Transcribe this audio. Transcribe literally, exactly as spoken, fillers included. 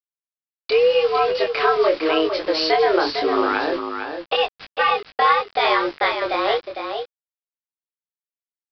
Do you want to come with me to the cinema tomorrow? It's Fred's birthday on Saturday.